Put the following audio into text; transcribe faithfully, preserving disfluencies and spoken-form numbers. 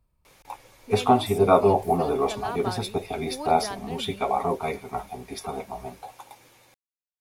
Es considerado uno de los mayores especialistas en música barroca y renacentista del momento.